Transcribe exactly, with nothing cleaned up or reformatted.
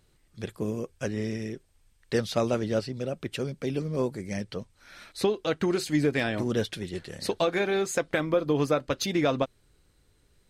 ਮੇਰੇ ਕੋਲ ਅਜੇ ਤਿੰਨ ਸਾਲ ਦਾ ਵੀਜ਼ਾ ਸੀ ਮੇਰਾ, ਪਿੱਛੋਂ ਵੀ ਪਹਿਲੋਂ ਵੀ ਮੈਂ ਹੋ ਕੇ ਗਿਆ ਇੱਥੋਂ। ਸੋ ਟੂਰਿਸਟ ਵੀਜ਼ੇ ਤੇ ਆਏ ਹੋ? ਟੂਰਿਸਟ ਵੀਜ਼ੇ ਤੇ ਆਏ। ਸੋ ਅਗਰ ਸੈਪਟੈਂਬਰ ਦੋ ਹਜ਼ਾਰ ਪੱਚੀ ਦੀ ਗੱਲਬਾਤ